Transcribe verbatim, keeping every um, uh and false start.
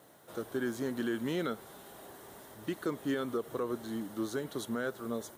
A Terezinha Guilhermina, bicampeã da prova de duzentos metros nas